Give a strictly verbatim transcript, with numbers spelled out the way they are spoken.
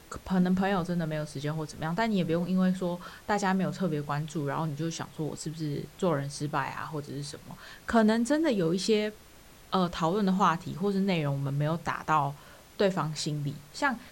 可能朋友真的没有时间或怎么样，但你也不用因为说大家没有特别关注，然后你就想说我是不是做人失败啊，或者是什么。可能真的有一些呃讨论的话题或是内容我们没有打到对方心里，像